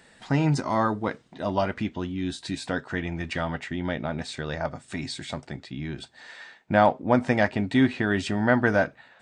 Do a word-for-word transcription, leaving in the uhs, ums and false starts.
Planes are what a lot of people use to start creating the geometry. You might not necessarily have a face or something to use. Now, one thing I can do here is, you remember that